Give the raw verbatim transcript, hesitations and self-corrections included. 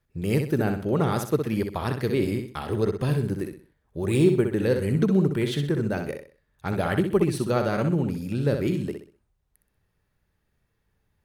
நேத்து நான் போன ஆஸ்பத்திரிய பார்க்கவே அருவருப்பா இருந்தது. ஒரே பெட்டுல ரெண்டு மூணு பேஷண்ட் இருந்தாங்க. அங்க அடிப்படை சுகாதாரம்னு ஒன்னு இல்லவே இல்லை.